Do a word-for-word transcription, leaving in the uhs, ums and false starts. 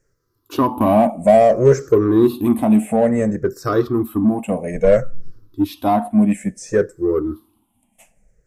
Chopper war ursprünglich in Kalifornien die Bezeichnung für Motorräder, die stark modifiziert wurden.